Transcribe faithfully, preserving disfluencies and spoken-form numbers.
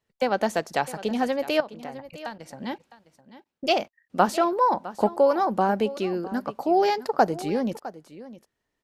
で私たちじゃあ先に始めてよみたいな言ったんですよね。で場所もここのバーベキューなんか公園とかで自由に